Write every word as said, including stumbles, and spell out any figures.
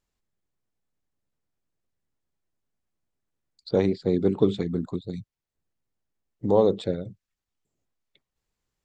सही सही, बिल्कुल सही, बिल्कुल सही। बहुत अच्छा है।